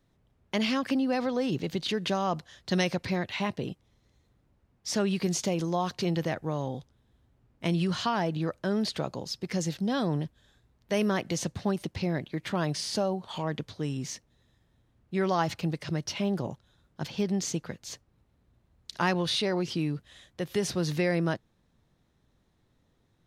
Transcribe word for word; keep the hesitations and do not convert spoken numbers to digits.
And how can you ever leave if it's your job to make a parent happy? So you can stay locked into that role, and you hide your own struggles because if known, they might disappoint the parent you're trying so hard to please. Your life can become a tangle of hidden secrets. I will share with you that this was very much